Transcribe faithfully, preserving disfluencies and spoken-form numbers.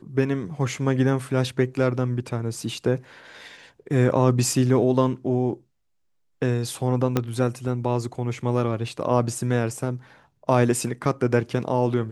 Benim hoşuma giden flashbacklerden bir tanesi işte e, abisiyle olan o e, sonradan da düzeltilen bazı konuşmalar var. İşte abisi meğersem ailesini katlederken ağlıyormuş.